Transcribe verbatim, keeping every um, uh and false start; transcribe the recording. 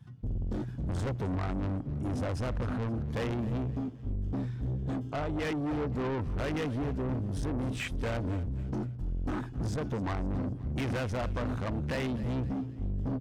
за туманом и за запахом тайги. А я еду, а я еду за мечтами, за туманом и за запахом тайги.